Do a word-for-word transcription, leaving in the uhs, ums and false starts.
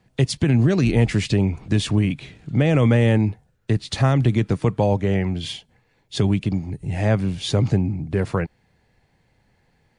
It's been really interesting this week. Man, oh man, it's time to get the football games so we can have something different.